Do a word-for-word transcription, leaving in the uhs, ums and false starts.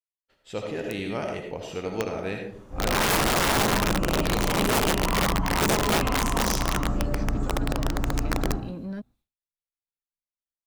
So che arriva e posso lavorare